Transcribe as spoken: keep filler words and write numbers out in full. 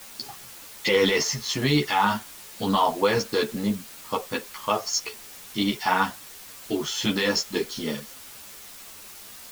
Elle est située à au nord-ouest de Dnipropetrovsk et à au sud-est de Kiev.